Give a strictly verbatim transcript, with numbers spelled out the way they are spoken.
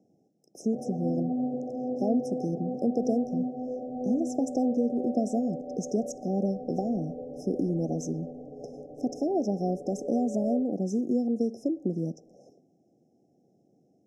Zuzuhören, Raum zu geben und bedenke, alles, was dein Gegenüber sagt, ist jetzt gerade wahr für ihn oder sie. Vertraue darauf, dass er sein oder sie ihren Weg finden wird.